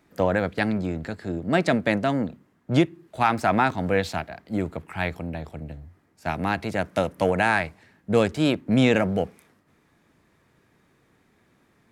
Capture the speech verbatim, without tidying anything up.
โตได้แบบยั่งยืนก็คือไม่จำเป็นต้องยึดความสามารถของบริษัทอยู่กับใครคนใดคนหนึ่งสามารถที่จะเติบโตได้โดยที่มีระบบ